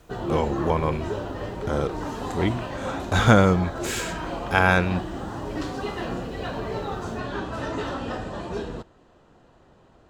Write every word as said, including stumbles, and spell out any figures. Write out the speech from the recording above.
or one on uh, three, um, and